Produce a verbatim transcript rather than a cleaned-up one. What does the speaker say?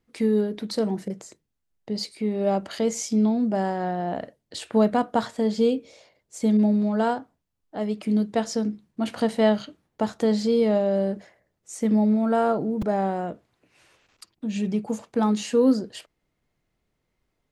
que toute seule en fait. Parce que après, sinon, bah, je pourrais pas partager ces moments-là avec une autre personne. Moi, je préfère partager euh, ces moments-là où bah, je découvre plein de choses.